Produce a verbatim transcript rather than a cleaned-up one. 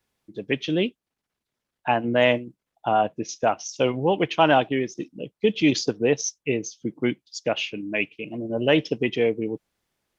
individually and then uh, discuss. So what we're trying to argue is that the good use of this is for group discussion making. And in a later video, we will